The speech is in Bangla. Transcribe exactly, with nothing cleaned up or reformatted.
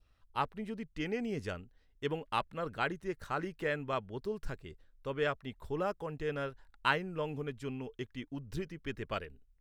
আপনি যদি টেনে নিয়ে যান এবং আপনার গাড়িতে খালি ক্যান বা বোতল থাকে, তবে আপনি খোলা কন্টেইনার আইন লঙ্ঘনের জন্য একটি উদ্ধৃতি পেতে পারেন।